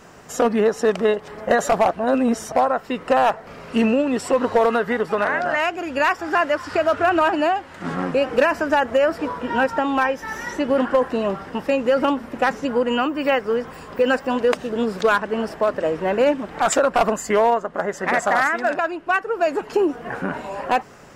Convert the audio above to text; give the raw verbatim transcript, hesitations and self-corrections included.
De receber essa vacina para ficar imune sobre o coronavírus, dona Helena? Alegre, graças a Deus que chegou para nós, né? Uhum. E graças a Deus que nós estamos mais seguros um pouquinho. Com fé em Deus, vamos ficar seguros em nome de Jesus, porque nós temos um Deus que nos guarda e nos protege, não é mesmo? A senhora estava ansiosa para receber ah, essa tava, vacina? Eu já vim quatro vezes aqui.